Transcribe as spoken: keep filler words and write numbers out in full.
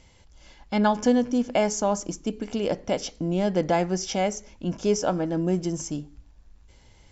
an alternative air source is typically attached near the diver's chest in case of an emergency.